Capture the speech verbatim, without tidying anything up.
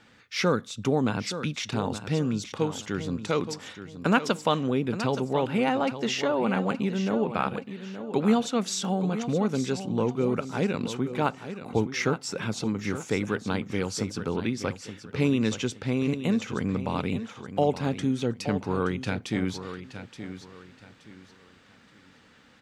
Shirts, doormats, Shirts, beach towels, doormats, pins, beach posters, towels, and totes. Posters and, and that's totes. a fun way to and tell the world, hey, I like the show and I want you to know about it. But we also have so much more than just logoed items. We've got quote shirts that have some of your favorite Night Vale sensibilities, like pain is just pain entering the body. All tattoos are temporary tattoos.